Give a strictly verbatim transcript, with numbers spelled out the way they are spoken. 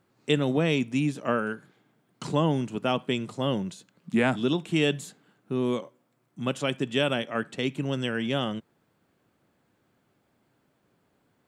in a way, these are clones without being clones. Yeah. Little kids who, much like the Jedi, are taken when they're young.